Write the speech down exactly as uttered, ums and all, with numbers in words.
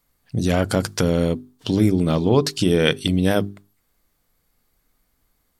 Я как-то плыл на лодке, и меня